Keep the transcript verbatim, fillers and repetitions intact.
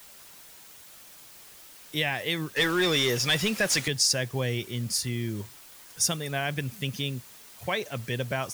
Yeah, it it really is. And I think that's a good segue into something that I've been thinking quite a bit about